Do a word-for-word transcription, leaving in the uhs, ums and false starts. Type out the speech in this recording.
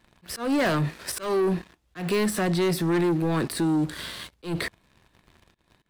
So yeah, so I guess I just really want to encourage